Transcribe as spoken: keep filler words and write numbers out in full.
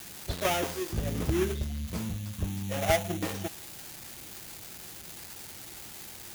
sizes and views, and I can get